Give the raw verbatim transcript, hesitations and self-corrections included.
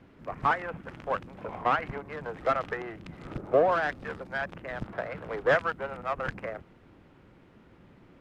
The highest importance, and my union is going to be more active in that campaign than we've ever been in another campaign.